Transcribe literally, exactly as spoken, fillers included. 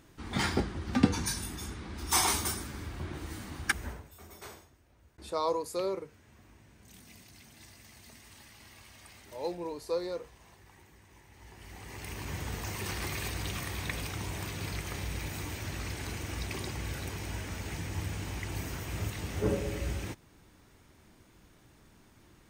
شعره قصير، عمره قصير.